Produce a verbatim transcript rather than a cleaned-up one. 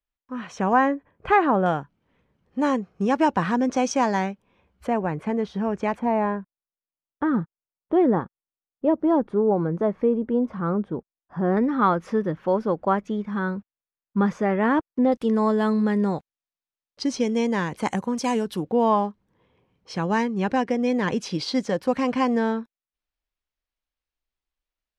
哇，小安，太好了！那你要不要把它们摘下来，在晚餐的时候加菜啊？啊，对了，要不要煮我们在菲律宾常煮很好吃的佛手瓜鸡汤 ？Masarap na tinolang manok。之前 Nana 在阿公家有煮过哦。小安，你要不要跟 Nana 一起试着做看看呢？